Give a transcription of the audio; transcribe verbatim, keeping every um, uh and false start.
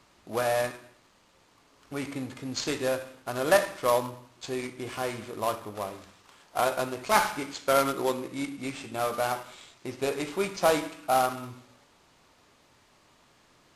where we can consider an electron to behave like a wave. Uh, and the classic experiment, the one that you, you should know about, is that if we take um,